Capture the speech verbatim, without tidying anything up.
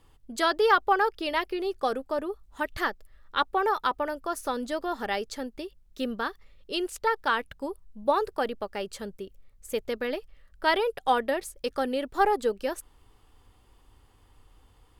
ଯଦି ଆପଣ କିଣାକିଣି କରୁ କରୁ ହଠାତ୍ ଆପଣ ଆପଣଙ୍କ ସଂଯୋଗ ହରାଇଛନ୍ତି କିମ୍ବା ଇନ୍‌ଷ୍ଟାକାର୍ଟ୍‌କୁ ବନ୍ଦ କରିପକାଇଛନ୍ତି, ସେତେବେଳେ 'କରେଣ୍ଟ୍ ଅର୍ଡ଼ର୍ସ' ଏକ ନିର୍ଭରଯୋଗ୍ୟ